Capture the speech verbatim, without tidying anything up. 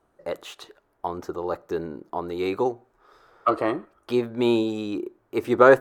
etched onto the lectern on the eagle. Okay. Give me, if you're both